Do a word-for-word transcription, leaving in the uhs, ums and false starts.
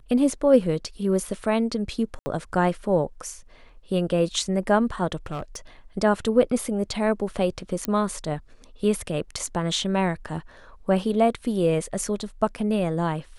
In his boyhood, he was the friend and pupil of Guy Fawkes. He engaged in the Gunpowder Plot, and after witnessing the terrible fate of his master, he escaped to Spanish America, where he led for years a sort of buccaneer life.